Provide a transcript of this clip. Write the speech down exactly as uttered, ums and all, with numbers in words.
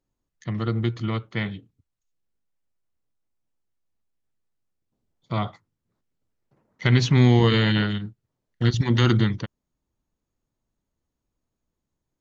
كان براد بيت اللي هو التاني. صح. كان اسمه آه، كان اسمه داردن.